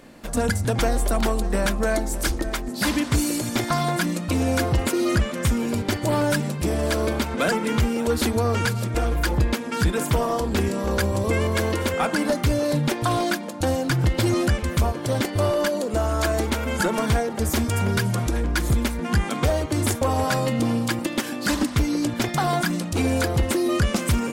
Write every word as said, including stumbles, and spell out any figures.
The best among the rest. She be B R E T T Y girl. Minding me what she wants, she done for me. She just for me, oh. I be the kid, I N G for the whole life. So my head to sweet me, my head to sweet me. My baby's for me. She be B R E T T